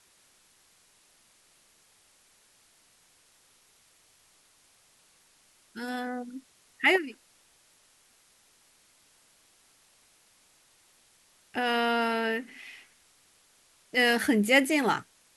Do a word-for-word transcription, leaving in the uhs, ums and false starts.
嗯，还有呃呃，很接近了。